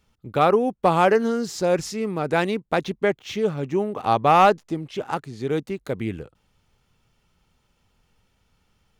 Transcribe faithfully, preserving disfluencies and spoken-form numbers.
گارو پہاڑن ہنٛز سٲرسی مٲدانی پچہِ پٮ۪ٹھ چھِ ہجونگ آباد، تِم چھِ اکھ زرٲعتی قبیلہٕ۔